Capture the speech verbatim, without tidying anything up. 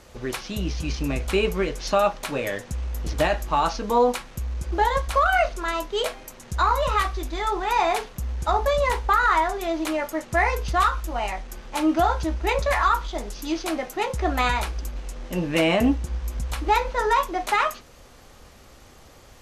overseas using my favorite software. Is that possible? But of course, Mikey. All you have to do is open your file using your preferred software and go to Printer Options using the Print command. And then? Then select the fax